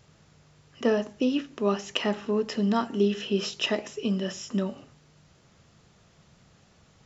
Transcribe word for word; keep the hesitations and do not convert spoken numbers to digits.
the thief was careful to not leave his tracks in the snow